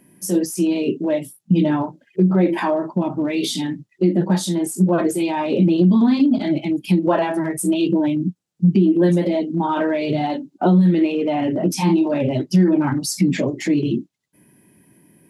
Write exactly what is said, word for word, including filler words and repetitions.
associate with, you know, great power cooperation. The question is, what is A I enabling, and, and can whatever it's enabling be limited, moderated, eliminated, attenuated through an arms control treaty?